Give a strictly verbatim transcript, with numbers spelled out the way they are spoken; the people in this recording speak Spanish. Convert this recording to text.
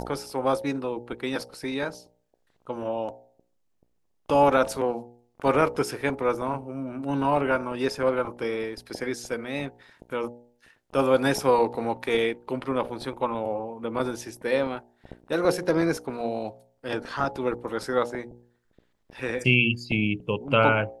cosas o vas viendo pequeñas cosillas como tórax o por dar tus ejemplos, ¿no? Un, un órgano y ese órgano te especializas en él, pero todo en eso como que cumple una función con lo demás del sistema. Y algo así también es como el hardware, por decirlo así. Eh, Sí, sí, un total. poco,